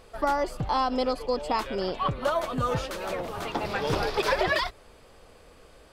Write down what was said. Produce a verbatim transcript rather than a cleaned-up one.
First uh, middle school track meet. Low emotion.